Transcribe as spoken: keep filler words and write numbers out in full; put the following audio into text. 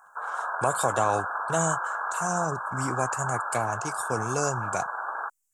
บัสขอเดาน่าถ้าวิวัฒนาการที่คนเริ่มแบบ